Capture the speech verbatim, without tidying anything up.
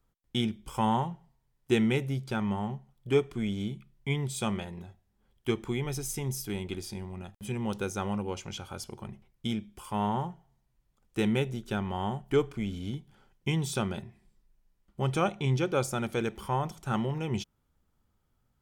Il prend des médicaments depuis une semaine. depuis مثل سینس توی انگلیسی میمونه. میتونی مدت زمان رو باش مشخص بکنی. Il prend des médicaments depuis une semaine. منتها اینجا داستان فعل prendre تموم نمیشه.